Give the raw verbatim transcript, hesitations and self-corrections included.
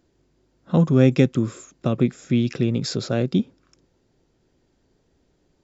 how do I get to Public Free Clinic Society